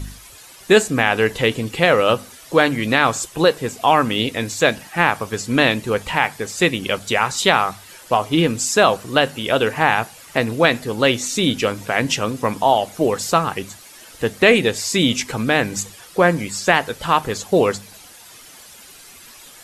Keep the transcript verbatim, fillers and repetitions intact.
This matter taken care of, Guan Yu now split his army and sent half of his men to attack the city of Jiaxia, while he himself led the other half and went to lay siege on Fancheng from all four sides. The day the siege commenced, Guan Yu sat atop his horse